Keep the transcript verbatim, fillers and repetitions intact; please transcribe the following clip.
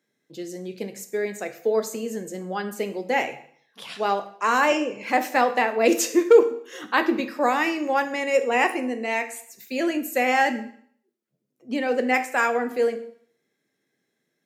And you can experience like four seasons in one single day. Yeah. Well, I have felt that way too. I could be crying one minute, laughing the next, feeling sad, you know, the next hour and feeling